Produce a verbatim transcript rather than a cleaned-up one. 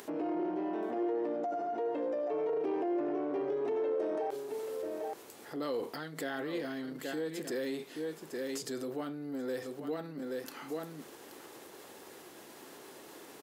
Hello, I'm Gary. I'm, I'm Gary. Here today, here today to do the one milli, the one milli, one.